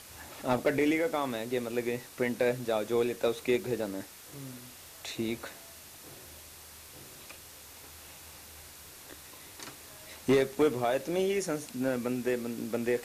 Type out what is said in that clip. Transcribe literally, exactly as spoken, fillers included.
आपका डेली का काम है कि मतलब कि प्रिंटर जाओ जो लेता है उसके घर जाना है? ठीक। ये पूरे भारत में ही बंदे बंदे